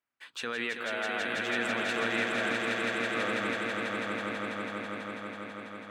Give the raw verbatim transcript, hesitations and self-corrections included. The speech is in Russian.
Человека, железного человека.